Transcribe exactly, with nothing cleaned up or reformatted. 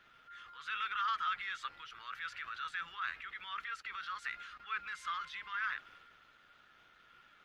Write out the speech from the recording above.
उसे लग रहा था कि ये सब कुछ मॉर्फियस की वजह से हुआ है, क्योंकि मॉर्फियस की वजह से वो इतने साल जी पाया है।